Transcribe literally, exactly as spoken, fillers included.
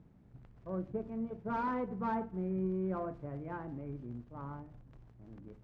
Oh, chicken, you tried to bite me, oh, I tell you I made him fly. And get